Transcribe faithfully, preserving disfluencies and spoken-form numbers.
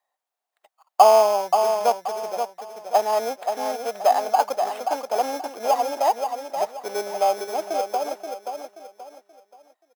آه بالضبط كده. أنا نفسي جدًا أنا بقى كنت باشوف الكلام اللي أنتِ بتقولي عليه ده بس لل للناس اللي بتعمل